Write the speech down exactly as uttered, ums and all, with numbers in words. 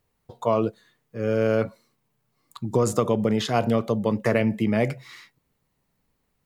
sokkal ö, gazdagabban és árnyaltabban teremti meg.